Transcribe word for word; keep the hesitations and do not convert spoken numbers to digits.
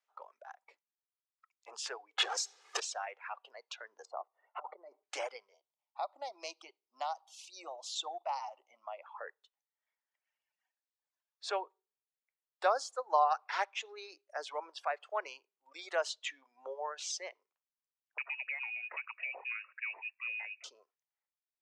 going back. And so we just decide, how can I turn this off? How can I deaden it? How can I make it not feel so bad in my heart? So, does the law actually, as Romans five twenty, lead us to more sin?